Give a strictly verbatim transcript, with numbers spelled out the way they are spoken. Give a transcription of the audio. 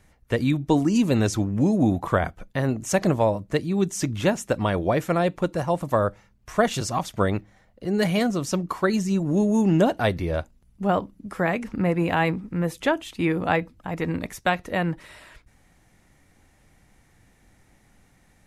that you believe in this woo-woo crap, and second of all, that you would suggest that my wife and I put the health of our precious offspring in the hands of some crazy woo-woo nut idea. Well, Greg, maybe I misjudged you. I, I didn't expect, and...